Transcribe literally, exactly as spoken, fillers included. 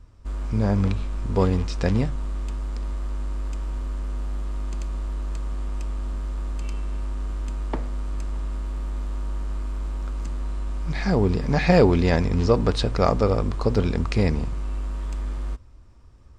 نعمل بوينت تانية نحاول يعني نحاول يعني نظبط شكل العضلة بقدر الامكان يعني.